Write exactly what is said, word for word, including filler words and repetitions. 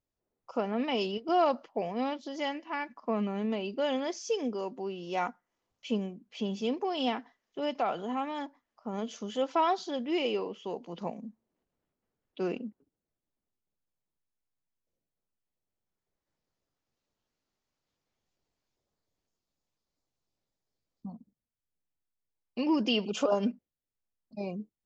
可能每一个朋友之间，他可能每一个人的性格不一样，品品行不一样，就会导致他们可能处事方式略有所不同。对，嗯，目的不纯。嗯。